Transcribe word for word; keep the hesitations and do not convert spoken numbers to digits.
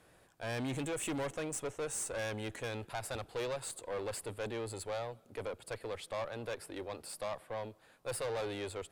Um, you can do a few more things with this. Um, you can pass in a playlist or a list of videos as well, give it a particular start index that you want to start from. This will allow the users